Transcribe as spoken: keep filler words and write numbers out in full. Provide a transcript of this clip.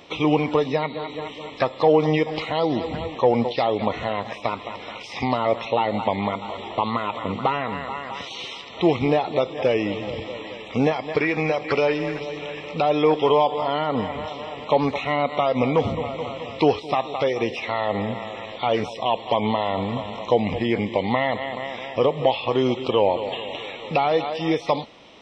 Luônประหยัดตะโกนยืดเท้าโกนเจ้ามหาสัตว์สมาร์ทลายประมาทประมาทของบ้านตัวเนื้อดัดใจเนื้อเปลี่ยนเนื้อเปรย์ได้ลูกรอบอ่านกมทาตายมนุษย์ตัวสัตว์เตริชานไอสอบประมาณกมเฮียนประมาทรบบหรือกรอบได้เจียสม